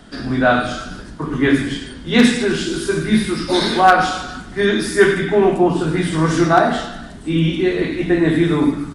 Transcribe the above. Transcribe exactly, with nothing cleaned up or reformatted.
comunidades portuguesas. E estes serviços consulares que se articulam com os serviços regionais, e aqui tem havido